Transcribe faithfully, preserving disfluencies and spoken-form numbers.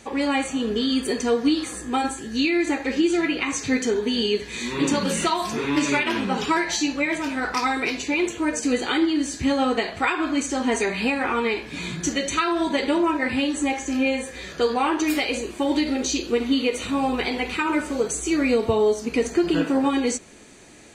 realize he needs until weeks, months, years after he's already asked her to leave, until the salt is dried off of the heart she wears on her arm and transports to his unused pillow that probably still has her hair on it, to the towel that no longer hangs next to his, the laundry that isn't folded when she when he gets home, and the counter full of cereal bowls because cooking for one is